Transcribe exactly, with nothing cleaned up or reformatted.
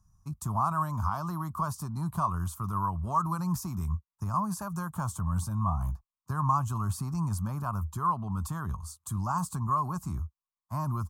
To honoring highly requested new colors for their award-winning seating, they always have their customers in mind. Their modular seating is made out of durable materials to last and grow with you. And with